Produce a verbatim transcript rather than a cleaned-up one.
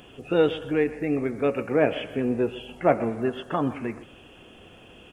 The first great thing we've got to grasp in this struggle, this conflict,